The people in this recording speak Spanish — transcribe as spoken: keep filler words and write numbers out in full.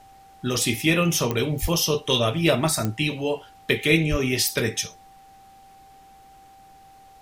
Los hicieron sobre un foso todavía más antiguo, pequeño y estrecho.